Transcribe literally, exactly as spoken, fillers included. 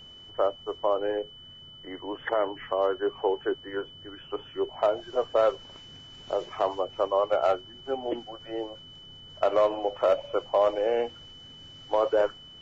متاسفانه دیروز هم شاهد فوت دویست و سی و پنج نفر از هموطنان عزیزمون بودیم. الان متاسفانه ما در